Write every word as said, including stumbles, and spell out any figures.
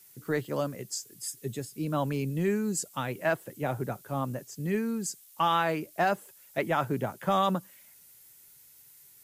the curriculum, it's, it's just email me, newsif at yahoo dot com. That's newsif at yahoo dot com.